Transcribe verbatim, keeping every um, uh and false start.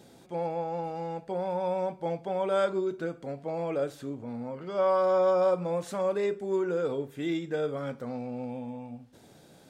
Pom, pom, pompon la goutte, pompon la souvent, ramassant les poules aux filles de vingt ans.